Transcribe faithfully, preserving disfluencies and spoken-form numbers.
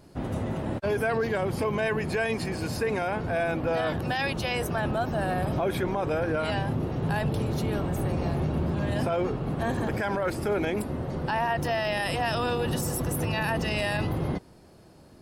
Hey, there we go. So Mary Jane, she's a singer, and uh, no, Mary J is my mother. Oh, it's your mother, yeah. Yeah, I'm Kijil, the singer. Oh, yeah. So the camera is turning. I had a uh, yeah. We were just discussing. I had a. Um,